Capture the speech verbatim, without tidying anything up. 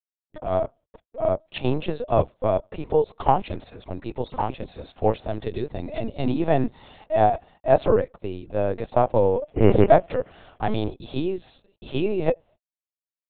uh, uh, changes of uh, people's consciences, when people's consciences force them to do things. And, and even uh, Esserich, the, the Gestapo mm-hmm. inspector, I mean, he's he